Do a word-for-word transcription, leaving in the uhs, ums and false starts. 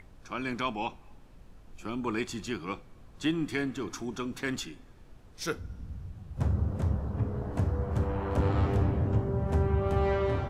传令张伯，全部雷器集合，今天就出征天启。是。